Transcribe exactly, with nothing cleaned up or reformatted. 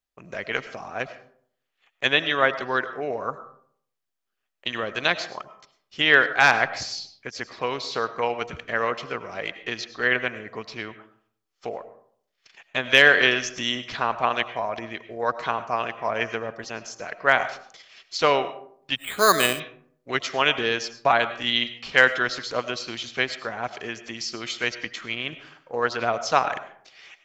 negative five. And then you write the word or, and you write the next one. Here, x, it's a closed circle with an arrow to the right, is greater than or equal to four. And there is the compound equality, the or compound equality that represents that graph. So determine which one it is by the characteristics of the solution space graph. Is the solution space between or is it outside?